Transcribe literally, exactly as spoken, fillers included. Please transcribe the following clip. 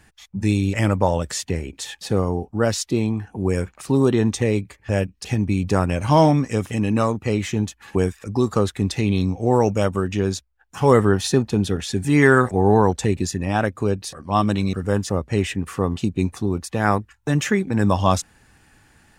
the anabolic state. So resting with fluid intake that can be done at home if in a known patient with glucose-containing oral beverages. However, if symptoms are severe or oral take is inadequate or vomiting prevents a patient from keeping fluids down, then treatment in the hospital.